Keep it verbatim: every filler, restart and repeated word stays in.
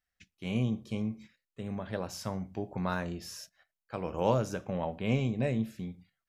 de quem, quem tem uma relação um pouco mais calorosa com alguém, né? Enfim,